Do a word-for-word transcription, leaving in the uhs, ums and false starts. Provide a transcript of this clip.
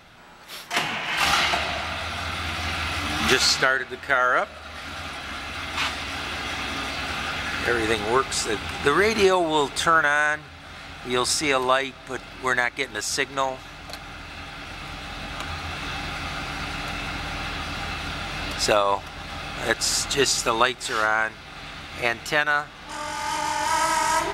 Just started the car up. Everything works. The, the radio will turn on. You'll see a light, but we're not getting a signal. So it's just the lights are on. Antenna.